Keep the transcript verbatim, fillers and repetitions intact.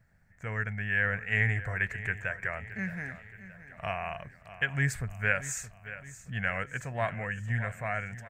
throw it in the air, and anybody could get that gun. Mm-hmm. Uh, at least with this, you know, it's a lot more unified and it's